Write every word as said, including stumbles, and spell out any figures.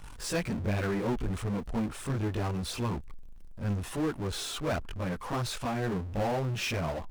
second battery opened from a point further down the slope, and the fort was swept by a crossfire of ball and shell.